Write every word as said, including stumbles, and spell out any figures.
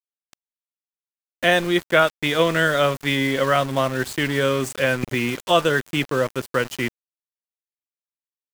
And we've got the owner of the Around the Monitor Studios and the other keeper of the spreadsheet.